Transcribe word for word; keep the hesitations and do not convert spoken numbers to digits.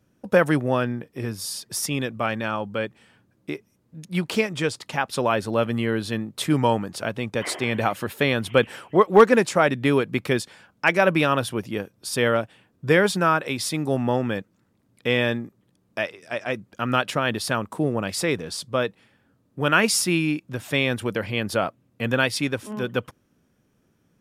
hope everyone has seen it by now, but it, you can't just capsulize eleven years in two moments. I think that stand out for fans, but we're, we're going to try to do it because I got to be honest with you, Sarah, there's not a single moment, and I, I, I'm not trying to sound cool when I say this, but when I see the fans with their hands up, and then I see the, mm. the, the